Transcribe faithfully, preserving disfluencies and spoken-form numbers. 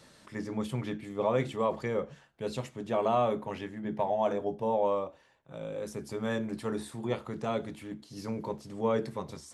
toutes les émotions que j'ai pu vivre avec, tu vois. Après, euh, bien sûr, je peux te dire là, euh, quand j'ai vu mes parents à l'aéroport euh, euh, cette semaine, tu vois, le sourire que t'as, que tu, qu'ils ont quand ils te voient et tout, enfin, tu vois,